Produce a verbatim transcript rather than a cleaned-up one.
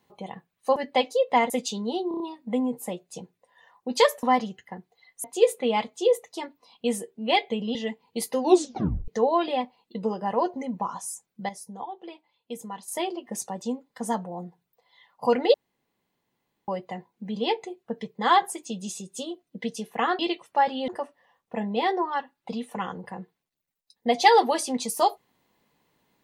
опера. Фаворит-такие-то сочинения Доницетти. Участвовала фаворитка. Артисты и артистки из Гетты Лижи, из Тулуза Толия и благородный бас, Бес Нобли, из Марселя господин Казабон. Хурме какой-то. Билеты по пятнадцати, десяти и пяти франков. Ирик в Парижков, променуар три франка. Начало восемь часов.